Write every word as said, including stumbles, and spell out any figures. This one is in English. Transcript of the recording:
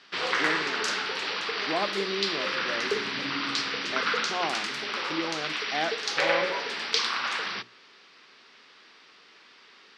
Drop me an email today at Tom, T O M, at Tom